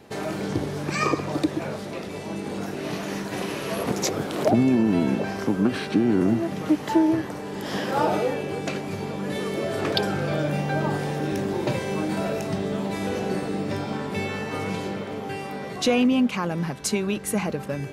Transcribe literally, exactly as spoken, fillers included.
Mmm, I've missed you. Thank you. Jamie and Callum have two weeks ahead of them.